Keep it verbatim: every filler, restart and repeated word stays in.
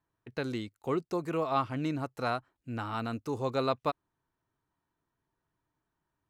ಮಾರ್ಕೆಟ್ಟಲ್ಲಿ ಕೊಳ್ತೋಗಿರೋ ಆ ಹಣ್ಣಿನ್ ಹತ್ರ ನಾನಂತೂ ಹೋಗಲ್ಲಪ್ಪ.